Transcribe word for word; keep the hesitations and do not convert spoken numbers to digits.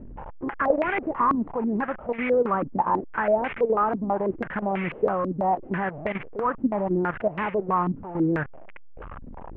I wanted to ask, when you have a career like that, I ask a lot of artists to come on the show that have been fortunate enough to have a long career.